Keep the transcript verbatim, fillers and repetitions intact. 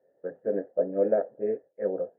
versión española de Euros.